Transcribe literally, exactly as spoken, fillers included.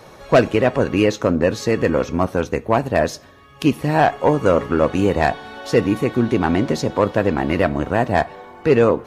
Cualquiera podría esconderse de los mozos de cuadras. Quizá Odor lo viera. Se dice que últimamente se porta de manera muy rara, pero